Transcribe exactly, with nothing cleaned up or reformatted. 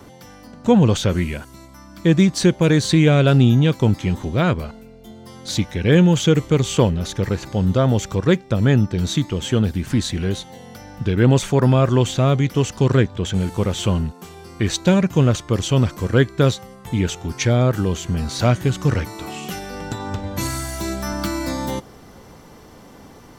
¿Cómo lo sabía? Edith se parecía a la niña con quien jugaba. Si queremos ser personas que respondamos correctamente en situaciones difíciles, debemos formar los hábitos correctos en el corazón, estar con las personas correctas y escuchar los mensajes correctos.